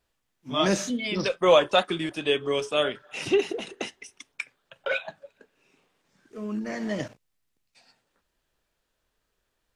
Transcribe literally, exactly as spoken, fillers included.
Machine, bro, I tackle you today, bro. Sorry. Yo, Nene.